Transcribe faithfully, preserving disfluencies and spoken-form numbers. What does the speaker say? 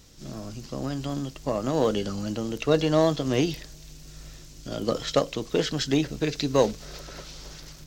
Oh, he went on the, well, no, I didn't. I went on the twenty-ninth of May. And I got stopped till Christmas Day for fifty bob.